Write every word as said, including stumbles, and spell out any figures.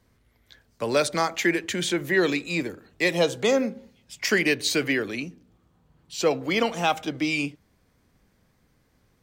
But let's not treat it too severely either. It has been treated severely, so we don't have to be